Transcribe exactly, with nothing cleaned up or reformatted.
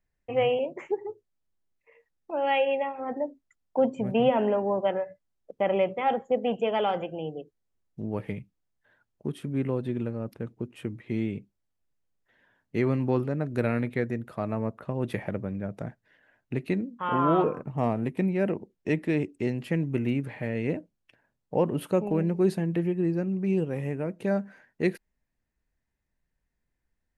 नहीं। वही ना, मतलब कुछ भी वही हम लोग वो कर कर लेते हैं और उसके पीछे का लॉजिक नहीं देखते। वही कुछ भी लॉजिक लगाते हैं, कुछ भी। इवन बोलते हैं ना, ग्रहण के दिन खाना मत खाओ, वो जहर बन जाता है। लेकिन वो, हाँ। हाँ लेकिन यार, एक एंशंट बिलीव है ये, और उसका कोई ना हम्म। कोई साइंटिफिक रीजन भी रहेगा क्या। एक